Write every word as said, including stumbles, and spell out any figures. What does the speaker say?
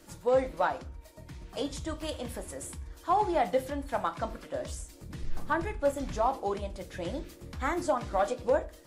worldwide. H two K Infosys, how we are different from our competitors. one hundred percent job-oriented training, hands-on project work,